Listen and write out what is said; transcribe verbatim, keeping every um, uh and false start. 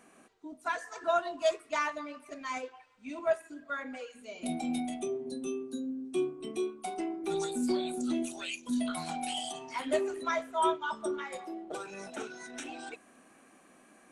who touched the Golden Gates gathering tonight. You were super amazing. And this is my song off of my